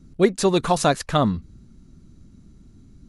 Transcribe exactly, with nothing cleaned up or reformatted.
Wait till the Cossacks come.